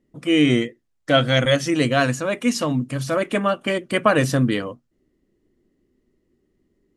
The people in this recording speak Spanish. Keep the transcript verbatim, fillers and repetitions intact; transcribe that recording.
que, que acarreas ilegales. ¿Sabes qué son? ¿Qué- ¿Sabes qué más qué, qué parecen, viejo?